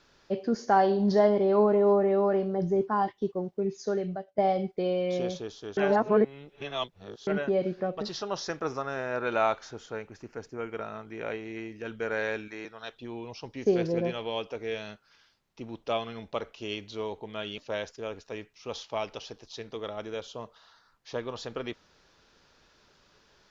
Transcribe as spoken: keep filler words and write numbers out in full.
E tu stai in genere ore e ore e ore in mezzo ai parchi con quel sole Sì, battente, sì, sì, sì, sì. Mm, in- no, eh, sare- volentieri Ma proprio. ci sono sempre zone relax, sai, in questi festival grandi, hai gli alberelli, non è più, non sono più i Sì, è festival di una vero. volta che ti buttavano in un parcheggio come ai festival, che stai sull'asfalto a settecento gradi, adesso scelgono sempre di